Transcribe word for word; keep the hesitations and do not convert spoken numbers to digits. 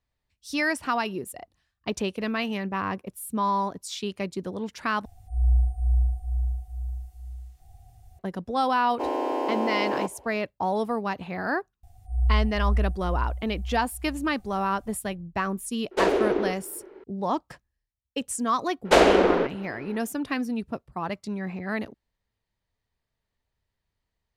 Here's how I use it. I take it in my handbag. It's small, it's chic. I do the little travel, like a blowout, and then I spray it all over wet hair, and then I'll get a blowout. And it just gives my blowout this like bouncy, effortless look. It's not like weighing on my hair. You know, sometimes when you put product in your hair and it